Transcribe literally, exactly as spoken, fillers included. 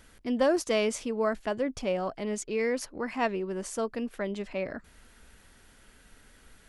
In those days he wore a feathered tail, and his ears were heavy with a silken fringe of hair.